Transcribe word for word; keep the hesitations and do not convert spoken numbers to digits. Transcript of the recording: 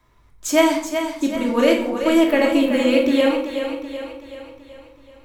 ச்சே, இப்படி ஒரே குப்பையா கிடக்கு இந்த ஏடிஎம்.